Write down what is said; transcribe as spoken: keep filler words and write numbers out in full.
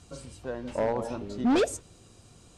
Was ist das für ein oh, Mist?